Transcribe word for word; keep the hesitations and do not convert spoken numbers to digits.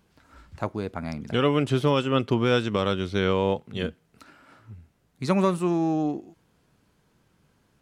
타구의 방향입니다. 여러분 죄송하지만 도배하지 말아주세요. 예. 이정우 선수